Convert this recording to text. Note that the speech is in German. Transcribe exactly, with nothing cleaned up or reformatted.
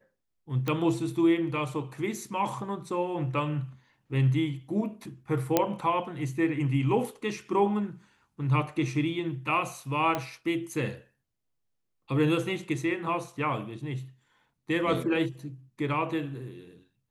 Und dann musstest du eben da so Quiz machen und so. Und dann, wenn die gut performt haben, ist er in die Luft gesprungen und hat geschrien, das war spitze. Aber wenn du das nicht gesehen hast, ja, ich weiß nicht. Der war Nee. vielleicht gerade